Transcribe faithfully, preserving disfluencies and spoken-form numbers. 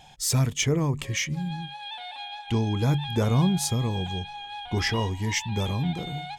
سر چرا کشی؟ دولت در آن سرا و گشایش در آن در است.